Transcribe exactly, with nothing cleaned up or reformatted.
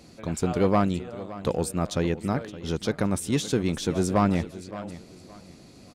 koncentrowani. To oznacza jednak, że czeka nas jeszcze większe wyzwanie.